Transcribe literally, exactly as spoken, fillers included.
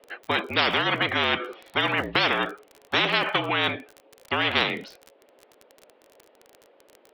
But no, they're going to be good. They're going to be better. They have to win three games.